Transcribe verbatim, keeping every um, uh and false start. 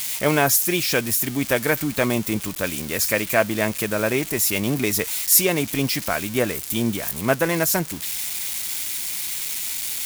È una striscia distribuita gratuitamente in tutta l'India, è scaricabile anche dalla rete sia in inglese sia nei principali dialetti indiani. Maddalena Santucci.